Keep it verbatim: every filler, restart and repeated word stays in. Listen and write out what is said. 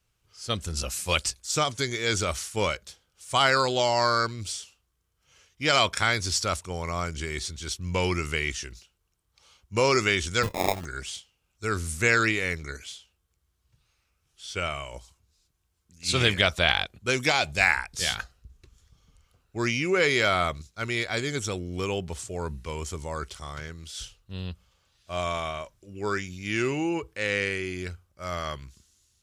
Something's afoot. Something is afoot. Fire alarms. You got all kinds of stuff going on, Jason. Just motivation. Motivation. They're angers. They're very angers. So. So yeah. They've got that. They've got that. Yeah. Were you a, um, I mean, I think it's a little before both of our times. Mm. Uh, were you a, um,